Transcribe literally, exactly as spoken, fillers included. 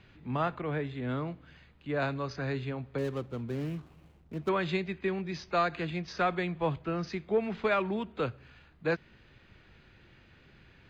macro-região, que é a nossa região Peba também. Então a gente tem um destaque, a gente sabe a importância e como foi a luta dessa